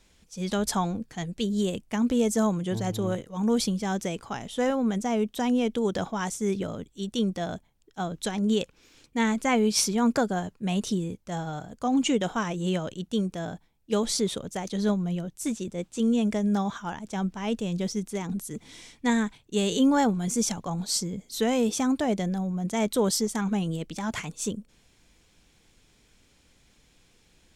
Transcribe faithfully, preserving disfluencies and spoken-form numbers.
其实都从可能毕业刚毕业之后我们就在做网络行销这一块、嗯、所以我们在于专业度的话是有一定的呃专业，那在于使用各个媒体的工具的话也有一定的优势所在，就是我们有自己的经验跟 know how 啦，讲白一点就是这样子。那也因为我们是小公司，所以相对的呢，我们在做事上面也比较弹性。